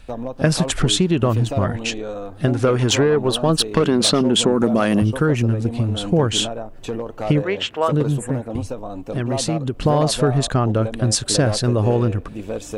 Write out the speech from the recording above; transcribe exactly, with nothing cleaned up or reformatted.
Essex proceeded on his march, and though his rear was once put in some disorder by an incursion of the king's horse, he reached London and received applause for his conduct and success in the whole enterprise.